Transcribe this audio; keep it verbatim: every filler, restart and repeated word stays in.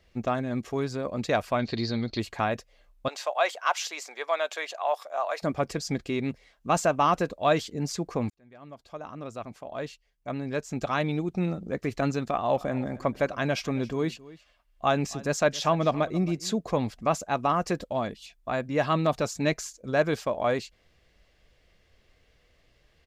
und deine Impulse und ja, vor allem für diese Möglichkeit. Und für euch abschließend, wir wollen natürlich auch äh, euch noch ein paar Tipps mitgeben. Was erwartet euch in Zukunft? Denn wir haben noch tolle andere Sachen für euch. Wir haben in den letzten drei Minuten, wirklich, dann sind wir auch in, in komplett einer Stunde durch. Und, und deshalb schauen wir noch mal in die Zukunft. Was erwartet euch? Weil wir haben noch das Next Level für euch.